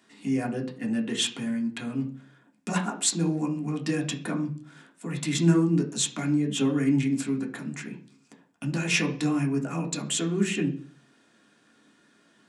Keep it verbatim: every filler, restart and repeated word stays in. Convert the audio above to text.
he added in a despairing tone. "Perhaps no one will dare to come, for it is known that the Spaniards are ranging through the country, and I shall die without absolution."